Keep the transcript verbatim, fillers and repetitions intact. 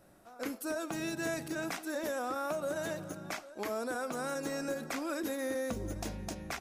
انت بيدك اختيارك وانا ماني لك ولي